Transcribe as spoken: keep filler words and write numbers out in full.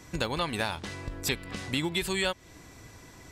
한다고 나옵니다. 즉 미국이 소유한